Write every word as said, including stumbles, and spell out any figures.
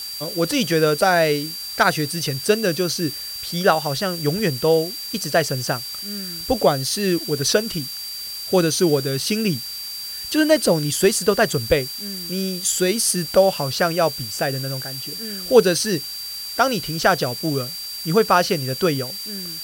呃，我自己觉得在大学之前，真的就是疲劳好像永远都一直在身上。嗯，不管是我的身体，或者是我的心理，就是那种你随时都在准备，嗯，你随时都好像要比赛的那种感觉。嗯，或者是当你停下脚步了，你会发现你的队友，嗯，